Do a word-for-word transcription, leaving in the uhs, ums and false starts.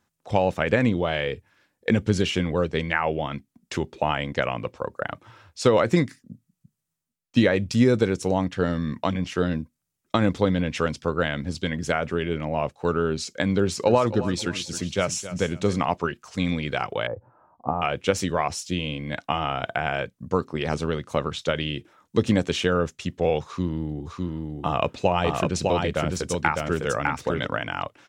qualified anyway in a position where they now want to apply and get on the program. So I think the idea that it's a long-term uninsured unemployment insurance program has been exaggerated in a lot of quarters. And there's a there's lot of good research, research to suggest, suggest that it doesn't operate cleanly that way. Uh, Jesse Rothstein uh, at Berkeley has a really clever study looking at the share of people who who uh, applied uh, for disability applied benefits, for disability after benefits their unemployment after ran out.